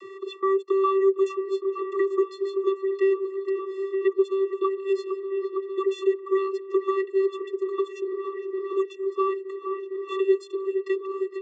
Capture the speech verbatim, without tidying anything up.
Dispersed the minor bushels and preferences of every day. It was not quite easy. No shape grasp the right answer to the question, what you like. Shades to make it like.